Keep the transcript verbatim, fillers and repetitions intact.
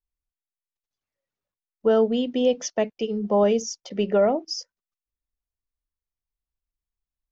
Will we be expecting boys to be girls?